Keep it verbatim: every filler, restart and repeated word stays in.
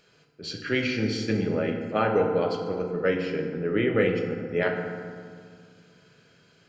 The secretions stimulate fibroblast proliferation and the rearrangement of the axons.